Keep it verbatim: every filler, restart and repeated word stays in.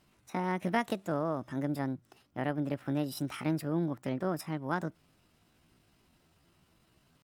자, 그 밖에 또 방금 전 여러분들이 보내주신 다른 좋은 곡들도 잘 모아뒀